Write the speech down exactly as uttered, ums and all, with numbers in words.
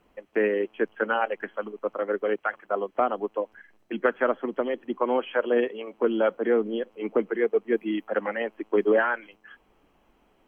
eccezionale, che saluto tra virgolette anche da lontano. Ho avuto il piacere assolutamente di conoscerle in quel periodo in quel periodo mio di permanenza, in quei due anni.